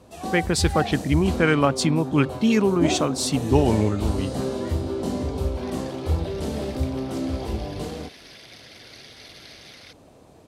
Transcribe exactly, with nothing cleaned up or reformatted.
Cred că se face trimitere la ținutul Tirului și al Sidonului.